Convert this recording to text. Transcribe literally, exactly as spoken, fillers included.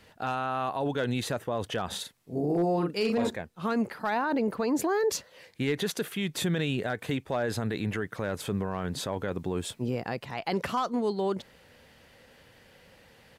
Uh, I will go New South Wales just. Or even home crowd in Queensland? Yeah, just a few too many uh, key players under injury clouds for the Maroons, so I'll go the Blues. Yeah, okay. And Carlton will launch